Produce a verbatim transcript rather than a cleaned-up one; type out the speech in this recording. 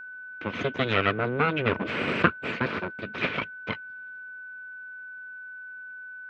pour soutenir l'amendement numéro cent soixante-dix-sept.